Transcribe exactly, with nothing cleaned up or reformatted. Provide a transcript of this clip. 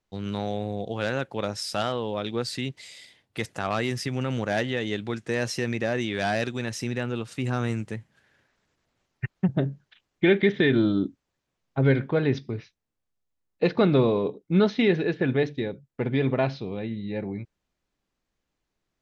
uno, o era el acorazado o algo así, que estaba ahí encima de una muralla y él voltea así a mirar y ve a Erwin así mirándolo fijamente. Creo que es el... A ver, ¿cuál es, pues? Es cuando... No, sí, es, es el bestia. Perdió el brazo ahí, Erwin.